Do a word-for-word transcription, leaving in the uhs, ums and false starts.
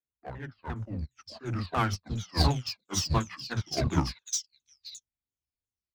For example, criticize themselves as much as others.